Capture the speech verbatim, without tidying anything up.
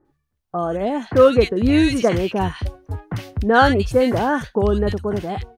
あれ、トゲとユージじゃねえか。何してんだこんなところで。